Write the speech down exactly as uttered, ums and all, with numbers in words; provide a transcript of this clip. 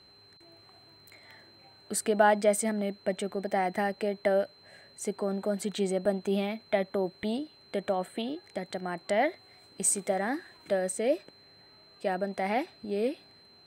उसके बाद जैसे हमने बच्चों को बताया था कि ट से कौन कौन सी चीज़ें बनती हैं, ट टोपी, ट टॉफ़ी, ट टमाटर। इसी तरह ट से क्या बनता है, ये